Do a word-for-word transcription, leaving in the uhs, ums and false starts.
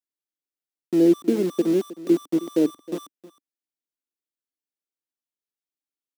Найти в интернете песню «Сердце».